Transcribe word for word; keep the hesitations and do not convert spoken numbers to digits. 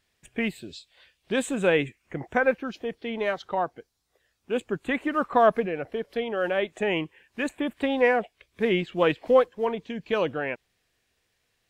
pieces. This is a competitor's fifteen ounce carpet. This particular carpet in a fifteen or an eighteen, this fifteen ounce piece weighs zero point two two kilograms.